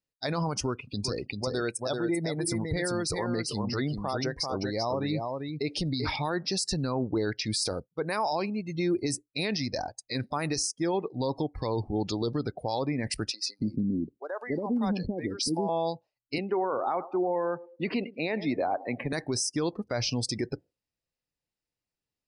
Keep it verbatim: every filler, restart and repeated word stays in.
I know how much work it can take, whether it's whether everyday it's maintenance and repairs, or making or dream making projects, dream projects a, reality, a reality. It can be hard just to know where to start. But now all you need to do is Angie that and find a skilled local pro who will deliver the quality and expertise you need. Whatever your home project, big or small, indoor or outdoor, you can Angie that and connect with skilled professionals to get the